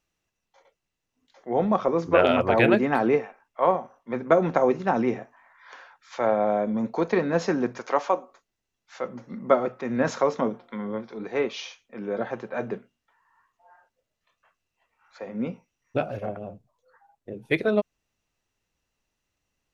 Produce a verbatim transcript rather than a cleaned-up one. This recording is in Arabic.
وهم خلاص بقوا ده متعودين مكانك؟ عليها. اه مت- بقوا متعودين عليها. فمن كتر الناس اللي بتترفض، فبقت الناس خلاص ما بت- ما بتقولهاش اللي راحت تتقدم. فاهمني؟ لا، ف... يا- الفكرة